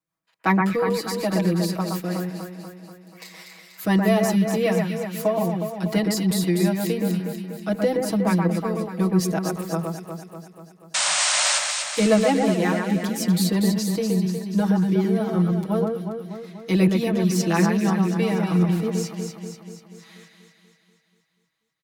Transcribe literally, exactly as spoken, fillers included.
Bank på, så skal der lukkes op for jer. For enhver som der får, og den som søger finder, og den som banker på, lukkes der op for. Eller hvem af jer vil give sin søn en sten, når han beder om en brød? Eller giver ham en slange, når han beder om en fisk?